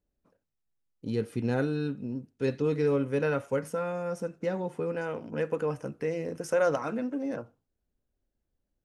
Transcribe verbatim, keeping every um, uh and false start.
Y al final mm, me tuve que devolver a la fuerza a Santiago. Fue una, una época bastante desagradable en realidad.